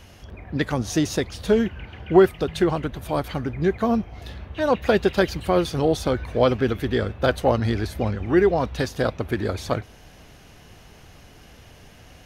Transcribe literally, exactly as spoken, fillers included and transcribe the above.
Nikon Z six two with the two hundred to five hundred Nikon, and I plan to take some photos and also quite a bit of video. That's why I'm here this morning. I really want to test out the video. So